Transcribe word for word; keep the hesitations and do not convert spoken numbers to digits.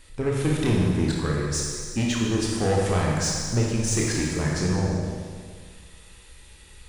There are fifteen of these graves, each with its four flags, making sixty flags in all.